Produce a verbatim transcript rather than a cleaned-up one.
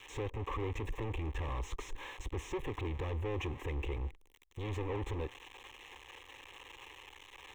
certain creative thinking tasks, specifically divergent thinking, using alternate